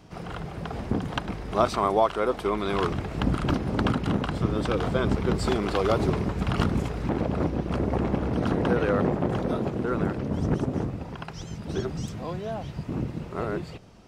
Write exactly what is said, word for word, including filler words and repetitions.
Last time I walked right up to them and they were on the other side of the fence. I couldn't see them until I got to them. There they are. They're in there. See them? Oh yeah. All right.